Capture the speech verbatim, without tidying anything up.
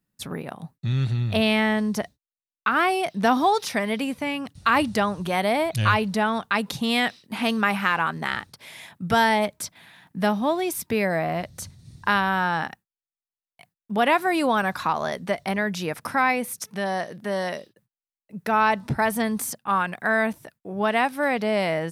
real. Mm-hmm. And I, the whole Trinity thing, I don't get it. Yeah. I don't, I can't hang my hat on that. But the Holy Spirit, uh, whatever you want to call it, the energy of Christ, the, the God present on earth, whatever it is,